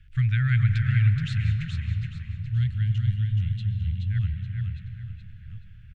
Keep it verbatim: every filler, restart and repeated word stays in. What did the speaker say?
From there I went to the university, where I graduated in nineteen ninety-one.